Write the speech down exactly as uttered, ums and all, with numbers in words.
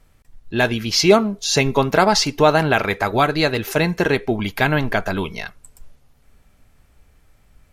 La división se encontraba situada en la retaguardia del Frente Republicano en Cataluña.